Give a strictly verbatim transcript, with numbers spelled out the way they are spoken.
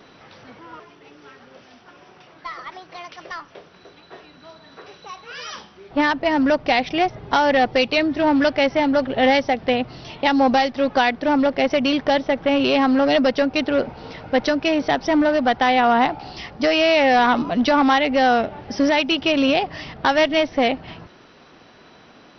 यहाँ पे हम लोग कैशलेस और पेटीएम थ्रू हम लोग कैसे हम लोग रह सकते हैं या मोबाइल थ्रू कार्ड थ्रू हम लोग कैसे डील कर सकते हैं, ये हम लोगों ने बच्चों के थ्रू बच्चों के हिसाब से हम लोगों ने बताया हुआ है, जो ये जो हमारे सोसाइटी के लिए अवेयरनेस है।